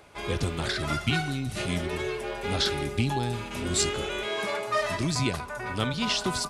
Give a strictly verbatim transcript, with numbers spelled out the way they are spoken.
Это наши любимые фильмы, наша любимая музыка. Друзья, нам есть что вспомнить.